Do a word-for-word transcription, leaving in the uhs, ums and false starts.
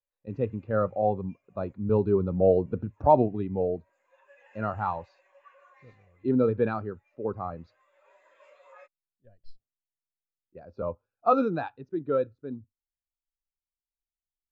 and taking care of all the like mildew and the mold, the probably mold in our house, even though they've been out here four times. Yikes. Yeah. So other than that, it's been good. It's been